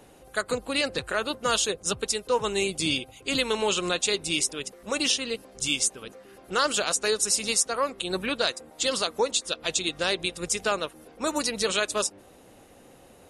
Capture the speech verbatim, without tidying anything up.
Как конкуренты крадут наши запатентованные идеи, или мы можем начать действовать. Мы решили действовать. Нам же остается сидеть в сторонке и наблюдать, чем закончится очередная битва титанов. Мы будем держать вас